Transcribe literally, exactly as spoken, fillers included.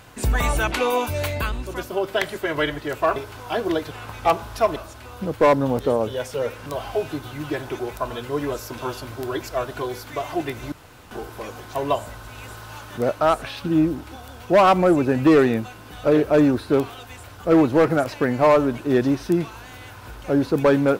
So Mister Ho, thank you for inviting me to your farm. I would like to, um, tell me. No problem at all. Yes, sir. No, how did you get into goat farming? I know you are some person who writes articles, but how did you go for it? How long? Well, actually, what happened, I was in dairying. I, I used to, I was working at Spring Hall with A D C. I used to buy milk